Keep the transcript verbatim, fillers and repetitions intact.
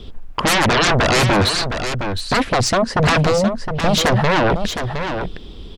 Cry beyond the others. If he sings about them, he shall have.